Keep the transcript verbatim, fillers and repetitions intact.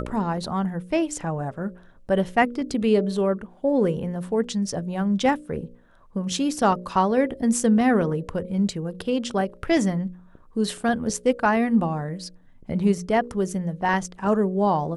surprise on her face, however, but affected to be absorbed wholly in the fortunes of young Geoffrey, whom she saw collared and summarily put into a cage-like prison, whose front was thick iron bars, and whose depth was in the vast outer wall